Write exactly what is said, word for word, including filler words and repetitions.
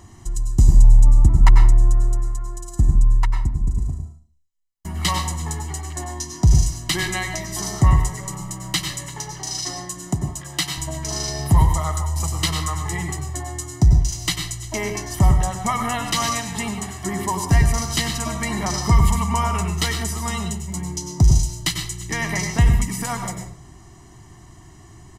Yeah, can't think for yourself.